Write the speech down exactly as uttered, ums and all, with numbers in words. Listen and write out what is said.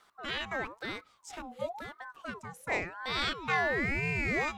แน่นอนแกฉันให้แกเป็นเพียงเจ้าสาวแน่นอน